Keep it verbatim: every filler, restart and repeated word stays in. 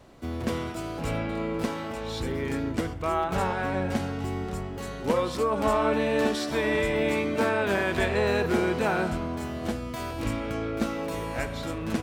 Saying goodbye was the hardest thing that I'd ever done.